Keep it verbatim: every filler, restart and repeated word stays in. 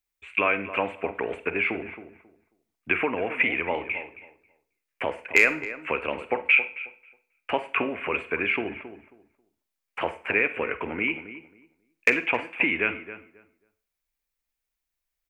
Line transport og spedisjon. Du får nå fire valg. Tast én for transport. Tast to for spedisjon. Tast tre for økonomi. Eller tast fire.